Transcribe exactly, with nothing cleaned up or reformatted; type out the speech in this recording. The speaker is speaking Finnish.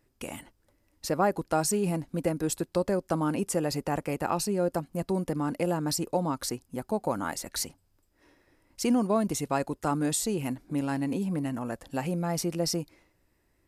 Se vaikuttaa siihen, miten pystyt toteuttamaan itsellesi tärkeitä asioita ja tuntemaan elämäsi omaksi ja kokonaiseksi. Sinun vointisi vaikuttaa myös siihen, millainen ihminen olet lähimmäisillesi,